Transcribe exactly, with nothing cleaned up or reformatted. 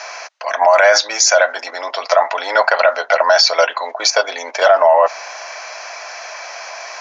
Port Moresby sarebbe divenuto il trampolino che avrebbe permesso la riconquista dell'intera nuova